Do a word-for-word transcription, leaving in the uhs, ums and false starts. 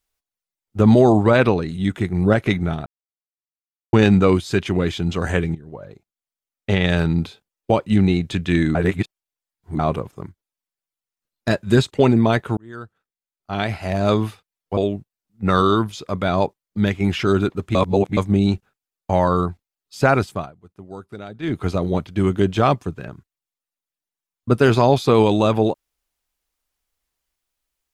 the more readily you can recognize when those situations are heading your way and what you need to do to get out of them. At this point in my career, I have well, nerves about making sure that the people above me are satisfied with the work that I do because I want to do a good job for them. But there's also a level